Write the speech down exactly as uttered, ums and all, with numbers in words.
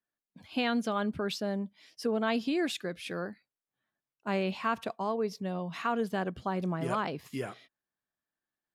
hands-on person. So when I hear scripture, I have to always know, how does that apply to my yep. life? Yeah.